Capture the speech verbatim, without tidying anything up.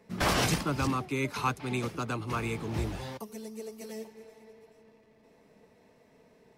जितना दम आपके एक हाथ में नहीं उतना दम हमारी एक उंगली में है।